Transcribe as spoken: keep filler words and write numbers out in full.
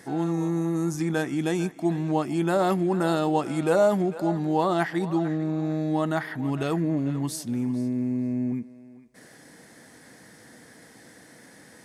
أنزل إليكم وإلهنا وإلهكم واحد ونحن له مسلمون.